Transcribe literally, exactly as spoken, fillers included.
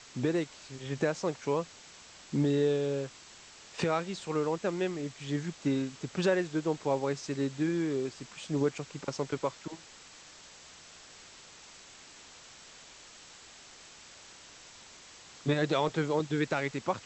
Bellec, G T A cinq, tu vois. Mais euh, Ferrari sur le long terme même, et puis j'ai vu que t'es, t'es plus à l'aise dedans pour avoir essayé les deux, euh, c'est plus une voiture qui passe un peu partout. Mais euh, on, te- on devait t'arrêter partout.